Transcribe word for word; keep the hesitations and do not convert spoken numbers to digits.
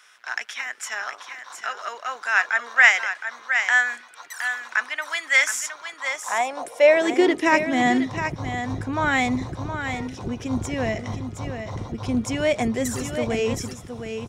I can't tell. I can't tell. Oh, oh, oh, God, I'm red. God, I'm red. Um, um, I'm gonna win this. I'm gonna win this. I'm fairly I'm good at Pac-Man. Pac-Man. Come on, come on. We can do it. We can do it. We can do it, and this is the way to. This is the way.